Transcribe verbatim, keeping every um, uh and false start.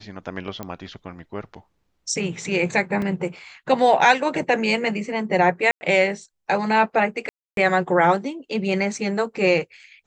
sino también lo somatizo con mi cuerpo. Sí, sí, exactamente. Como algo que también me dicen en terapia es una práctica que se llama grounding y viene siendo que